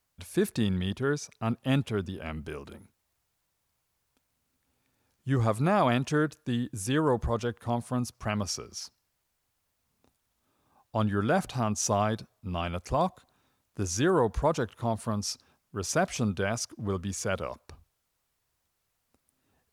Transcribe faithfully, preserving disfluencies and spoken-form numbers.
fifteen meters and enter the M building. You have now entered the Zero Project Conference premises. On your left-hand side, nine o'clock, the Zero Project Conference reception desk will be set up.